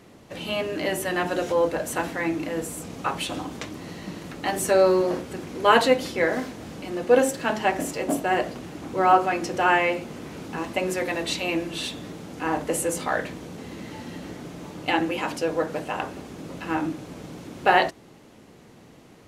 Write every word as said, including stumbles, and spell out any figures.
Pain is inevitable, but suffering is optional. And so the logic here, in the Buddhist context, it's that we're all going to die, uh, things are going to change, uh, this is hard. And we have to work with that. Um, but